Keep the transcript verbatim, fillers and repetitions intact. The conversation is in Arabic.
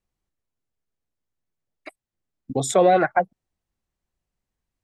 بص، هو انا حاسس